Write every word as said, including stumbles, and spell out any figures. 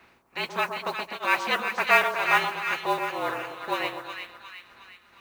De hecho, hace poquito, ayer me sacaron una mano de coco por